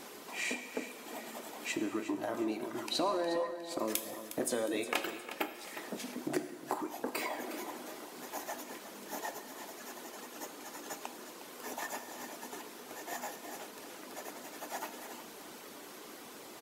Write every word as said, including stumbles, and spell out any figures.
Should have written down medium. Sorry, sorry, it's early. The quick.